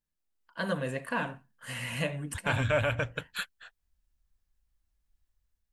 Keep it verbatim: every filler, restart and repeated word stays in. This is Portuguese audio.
Ah, não, mas é caro. É muito caro.